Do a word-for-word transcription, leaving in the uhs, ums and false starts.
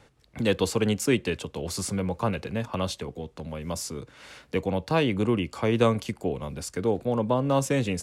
で、えっと、それについてちょっとおすすめも兼ねてね話しておこうと思います。で、この対ぐるり会談機構なんですけど、この万南先進